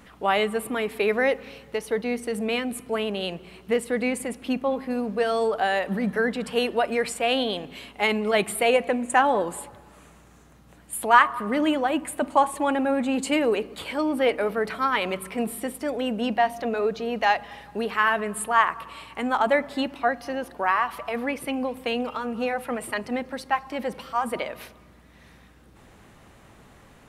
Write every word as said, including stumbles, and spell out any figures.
Why is this my favorite? This reduces mansplaining. This reduces people who will uh, regurgitate what you're saying and like say it themselves. Slack really likes the plus one emoji too. It kills it over time. It's consistently the best emoji that we have in Slack. And the other key part to this graph, every single thing on here from a sentiment perspective is positive.